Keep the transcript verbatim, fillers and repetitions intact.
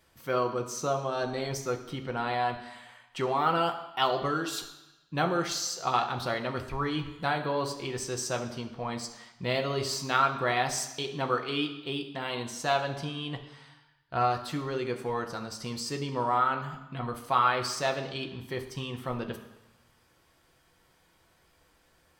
Phil, but some uh, names to keep an eye on. Joanna Albers, number uh, I'm sorry, number three, nine goals, eight assists, seventeen points. Natalie Snodgrass, eight, number eight, eight, nine, and seventeen. Uh, two really good forwards on this team. Sydney Moran, number five, seven, eight, and fifteen from the def-